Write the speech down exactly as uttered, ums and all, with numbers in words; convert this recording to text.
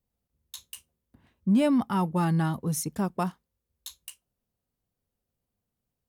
Nye m agwa na osikapa.